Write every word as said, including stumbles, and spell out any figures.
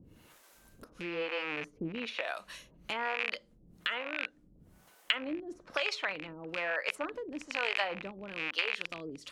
creating this T V show. And I'm I'm in this place right now where it's not that necessarily that I don't want to engage with all these